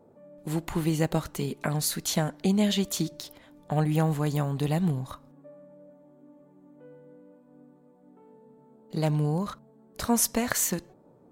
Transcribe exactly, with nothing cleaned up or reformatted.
Vous pouvez apporter un soutien énergétique en lui envoyant de l'amour. L'amour transperce